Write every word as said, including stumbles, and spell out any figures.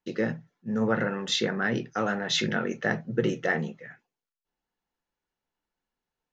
Música, no va renunciar mai a la nacionalitat britànica.